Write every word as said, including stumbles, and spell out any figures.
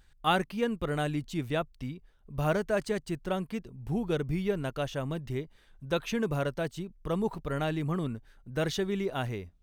Archaean प्रणालीची व्याप्ती भारताच्या चित्रांकित भूगर्भीय नकाशामध्ये दक्षिण भारताची प्रमुख प्रणाली म्हणून दर्शविली आहे.